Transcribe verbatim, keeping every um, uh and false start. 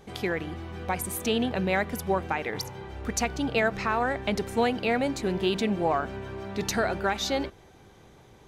security by sustaining America's warfighters, protecting air power, and deploying airmen to engage in war, deter aggression,